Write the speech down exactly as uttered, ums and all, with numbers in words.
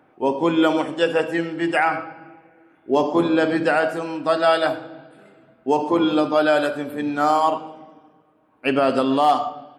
وكل محدثة بدعة وكل بدعة ضلالة وكل ضلالة في النار. عباد الله،